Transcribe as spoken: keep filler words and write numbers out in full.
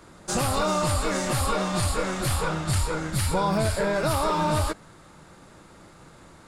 ماه اعراق